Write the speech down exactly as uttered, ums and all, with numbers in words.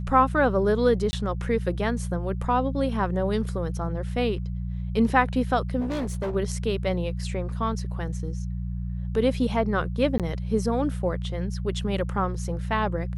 Proffer of a little additional proof against them would probably have no influence on their fate. In fact, he felt convinced they would escape any extreme consequences. But if he had not given it, his own fortunes, which made a promising fabric,